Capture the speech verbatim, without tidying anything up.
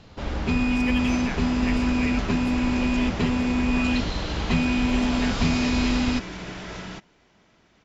He's going to need that extra weight on it.